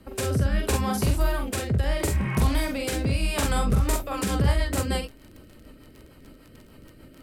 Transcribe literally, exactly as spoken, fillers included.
Proceder como si fuera un cuartel. Un Airbnb o nos vamos pa' un hotel donde